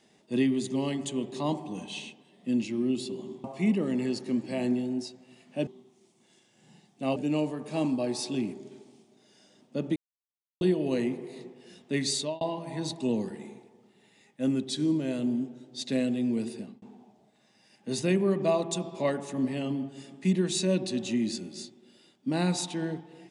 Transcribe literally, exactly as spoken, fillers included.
that he was going to accomplish in Jerusalem. Peter and his companions had now been overcome by sleep, but being awake, they saw his glory and the two men standing with him. As they were about to part from him, Peter said to Jesus, "Master,